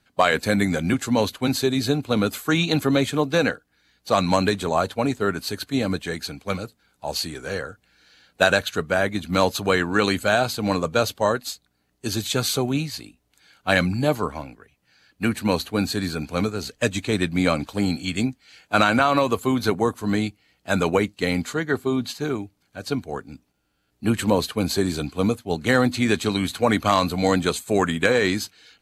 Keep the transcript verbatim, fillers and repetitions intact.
by attending the Nutrimost Twin Cities in Plymouth free informational dinner. It's on Monday, July twenty-third at six p.m. at Jake's in Plymouth. I'll see you there. That extra baggage melts away really fast, and one of the best parts is it's just so easy. I am never hungry. Nutrimost Twin Cities in Plymouth has educated me on clean eating, and I now know the foods that work for me and the weight gain trigger foods, too. That's important. Nutrimost Twin Cities in Plymouth will guarantee that you'll lose twenty pounds or more in just forty days.